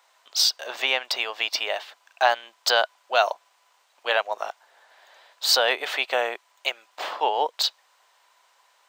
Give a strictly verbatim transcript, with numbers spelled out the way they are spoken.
V M T or V T F, and, uh, well, we don't want that. So if we go import,